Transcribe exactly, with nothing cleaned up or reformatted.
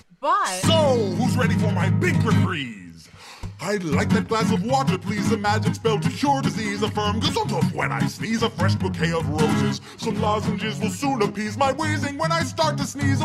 But... So, who's ready for my pink reprise? I'd like that glass of water, please. A magic spell to cure disease. A firm gazuntuf when I sneeze. A fresh bouquet of roses. Some lozenges will soon appease my wheezing when I start to sneeze.